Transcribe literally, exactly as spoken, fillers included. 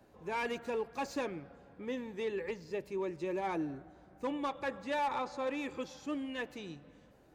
ذلك القسم من ذي العزة والجلال. ثم قد جاء صريح السنة